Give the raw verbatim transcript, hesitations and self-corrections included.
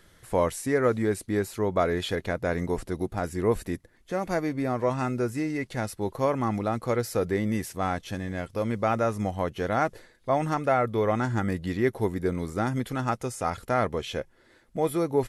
فارسی رادیو اس بی اس رو برای شرکت در این گفتگو پذیرفتید. جناب حبیبیان، راه اندازی یک کسب و کار معمولاً کار ساده‌ای نیست و چنین اقدامی بعد از مهاجرت و اون هم در دوران همهگیری کووید نوزده میتونه حتی سخت‌تر باشه. موضوع گفتگو